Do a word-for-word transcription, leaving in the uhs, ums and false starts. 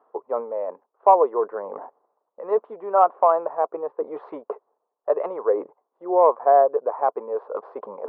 young man, follow your dream. And if you do not find the happiness that you seek, at any rate, you will have had the happiness of seeking it.